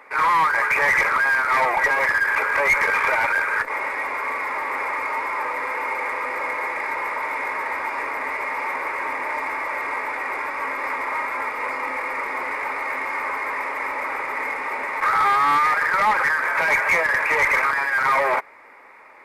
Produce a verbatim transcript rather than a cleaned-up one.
Morning, checking man, old gas in Topeka, Southern. Uh, Roger, take care, checking man, old.